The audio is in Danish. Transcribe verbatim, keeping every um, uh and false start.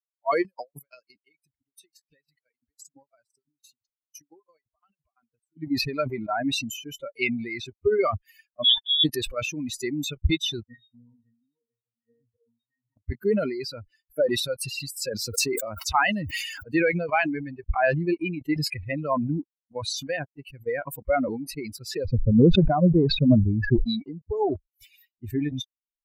øjne overværet en ægte biblioteksklassiker i bedste mor var afsted med sit tyve-årige barnebarn, der tydeligvis hellere ville lege med sin søster end læse bøger. Og med desperation i stemmen, så pitchede begynderlæser, før de så til sidst satte sig til at tegne. Og det er der ikke noget vejen med, men det peger alligevel ind i det, det skal handle om nu, hvor svært det kan være at få børn og unge til at interessere sig for noget så gammeldags som at læse i en bog. Ifølge den